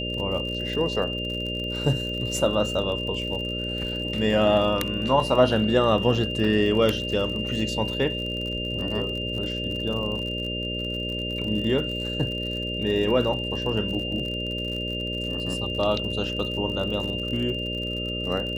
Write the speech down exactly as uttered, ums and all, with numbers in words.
Voilà. C'est chaud ça. Ça va, ça va franchement. Mais euh, non, ça va, j'aime bien. Avant j'étais ouais, j'étais un peu plus excentré. Mm-hmm. Là, je suis bien au milieu. Mais ouais, non, franchement j'aime beaucoup. Mm-hmm. C'est sympa, comme ça je suis pas trop loin de la mer non plus. Ouais.